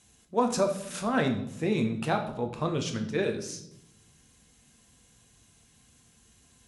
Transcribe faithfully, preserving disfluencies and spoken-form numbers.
What a fine thing capital punishment is!